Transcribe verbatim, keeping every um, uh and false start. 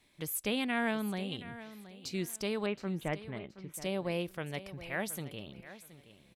to stay in our own lane, to stay away from judgment, to stay away from the comparison game.